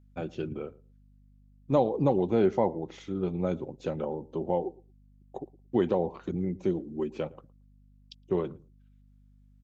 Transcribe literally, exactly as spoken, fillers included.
海鲜的。那我那我在法国吃的那种酱料的话，味道跟这个五味酱就很